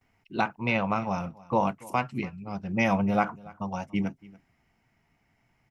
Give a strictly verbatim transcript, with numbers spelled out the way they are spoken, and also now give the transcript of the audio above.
รักแมวมากกว่ากอดฟาดเหวี่ยงก็แต่แมวมันจะรักมากกว่าที่แบบ